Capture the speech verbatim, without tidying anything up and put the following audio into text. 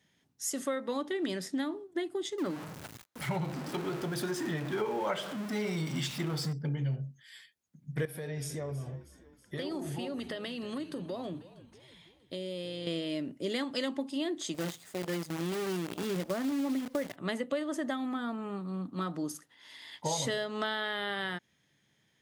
Se for bom, eu termino. Se não, nem continuo. Pronto, eu também sou desse jeito. Eu acho que não tem estilo assim também, não. Preferencial, não. Tem eu um vou... filme também muito bom. É... Ele, é, ele é um pouquinho antigo. Acho que foi dois mil. Ih, agora não vou me recordar. Mas depois você dá uma, uma busca. Como? Chama